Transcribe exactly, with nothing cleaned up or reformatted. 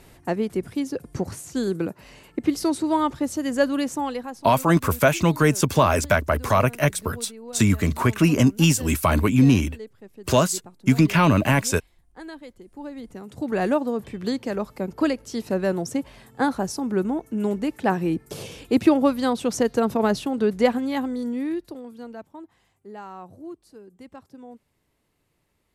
avaient été prises pour cible. Et puis ils sont souvent appréciés des adolescents. Les Offering professional-grade supplies backed by product experts, so you can quickly and easily find what you need. Plus, you can count on access. Un arrêté pour éviter un trouble à l'ordre public alors qu'un collectif avait annoncé un rassemblement non déclaré. Et puis on revient sur cette information de dernière minute. On vient d'apprendre la route départementale.